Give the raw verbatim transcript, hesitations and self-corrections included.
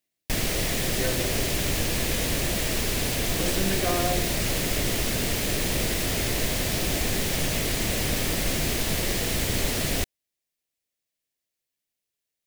Listen to God.